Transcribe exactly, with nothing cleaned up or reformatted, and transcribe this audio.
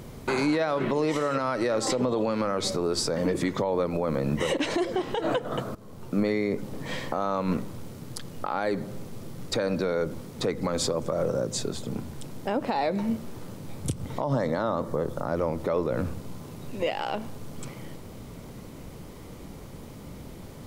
Yeah, believe it or not, yeah, some of the women are still the same, if you call them women. But me, um, I tend to take myself out of that system. Okay. I'll hang out, but I don't go there. Yeah.